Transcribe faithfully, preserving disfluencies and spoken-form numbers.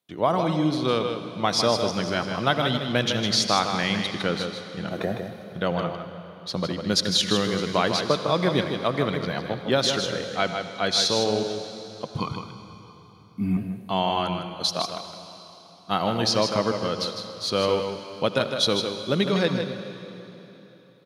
Why don't we use uh, myself as an example? I'm not going to mention any stock names because, you know, okay. I don't want somebody misconstruing his advice, but I'll give you, I'll give an example. Yesterday, I, I sold a put mm-hmm. on a stock. I only sell covered puts. So what that, so let me go ahead and